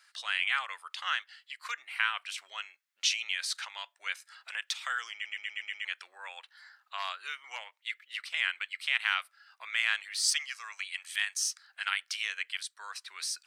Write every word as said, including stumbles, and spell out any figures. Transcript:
playing out over time, you couldn't have just one genius come up with an entirely new, new, new, new, new, new at the world. Uh, well, you you can, but you can't have a man who singularly invents an idea that gives birth to a